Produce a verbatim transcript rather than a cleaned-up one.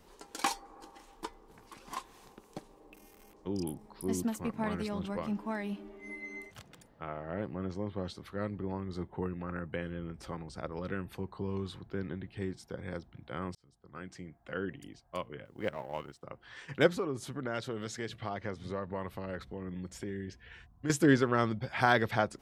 Ooh, clue. This must be part of the old working quarry. Alright, minus lunchbox. The forgotten belongings of quarry miner abandoned in tunnels. Had a letter in full clothes within indicates that it has been down since the nineteen thirties. Oh yeah, we got all this stuff. An episode of the Supernatural Investigation Podcast, Bizarre Bonfire, exploring the mysteries, mysteries around the Hag of Hats.